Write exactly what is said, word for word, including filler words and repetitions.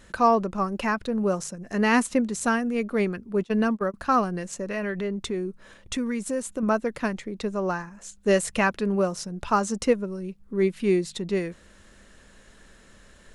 called upon Captain Wilson and asked him to sign the agreement which a number of colonists had entered into to resist the mother country to the last. This Captain Wilson positively refused to do.